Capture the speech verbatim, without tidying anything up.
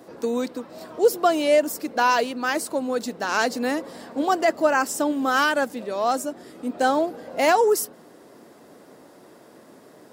Os banheiros que dá aí mais comodidade, né? Uma decoração maravilhosa. Então, é o